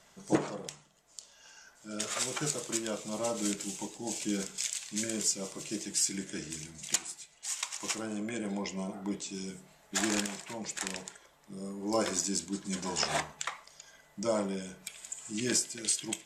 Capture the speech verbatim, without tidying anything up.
полтора. Вот это приятно радует. В упаковке имеется пакетик с силикагелем. То есть, по крайней мере, можно быть уверенным в том, что влаги здесь быть не должно. Далее есть струб